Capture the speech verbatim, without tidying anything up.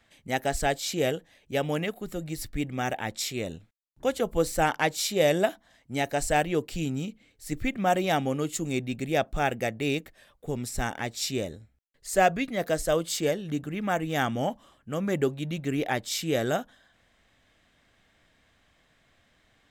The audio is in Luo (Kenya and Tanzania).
Nyaka sa achiel, yamone kutho gi spid mar achiel. Kochopo sa achiel nyaka sa ariyo okinyi, spid mar yamo nochung' e digri apar gadek kuom sa achiel. Sa abich nyaka sa auchiel, digri mar yamo nomedo gi digri achiel.